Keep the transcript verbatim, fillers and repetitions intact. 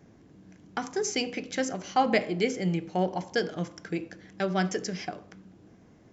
after seeing pictures of how bad it is in Nepal after the earthquake I wanted to help